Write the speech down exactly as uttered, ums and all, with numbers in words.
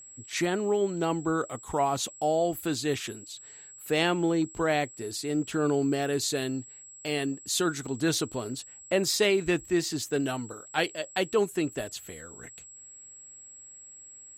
general number across all physicians, family practice, internal medicine, and surgical disciplines, and say that this is the number. I, I don't think that's fair, Rick.